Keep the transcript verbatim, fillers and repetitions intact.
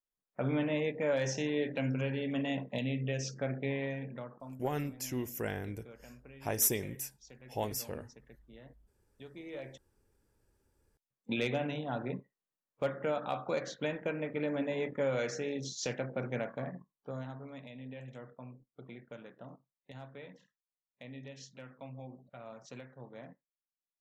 अभी मैंने एक ऐसी टेम्पररी मैंने एनीडेस्क करके dot com One true friend, Hyacinth, haunts her. Setup किया है जो कि लेगा नहीं आगे, बट आपको एक्सप्लेन करने के लिए मैंने एक ऐसे सेटअप करके रखा है। तो यहाँ पे मैं एनीडेस्क डॉट कॉम पे क्लिक कर लेता हूँ। यहाँ पे एनीडेस्क डॉट कॉम हो सेलेक्ट हो गया है।